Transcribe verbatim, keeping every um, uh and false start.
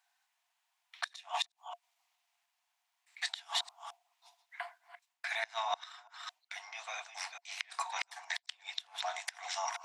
그쵸. 그쵸. 그래서 맨유가 이길 것 같은 느낌이 좀 많이 들어서